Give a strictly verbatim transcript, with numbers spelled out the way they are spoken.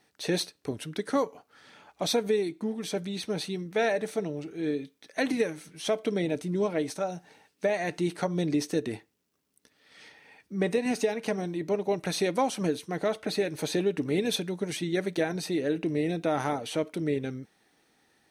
test punktum d k. Og så vil Google så vise mig og sige, hvad er det for nogle, øh, alle de der subdomæner, de nu har registreret, hvad er det? Kom med en liste af det. Men den her stjerne kan man i bund og grund placere hvor som helst. Man kan også placere den for selve domænet, så nu kan du sige, jeg vil gerne se alle domæner, der har subdomæner